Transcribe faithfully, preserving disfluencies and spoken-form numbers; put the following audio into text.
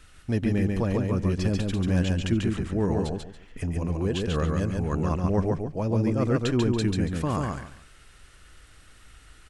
may be made plain by the attempt to imagine two different worlds, in one of which there are men who are not mortal, while in the other two and two make five.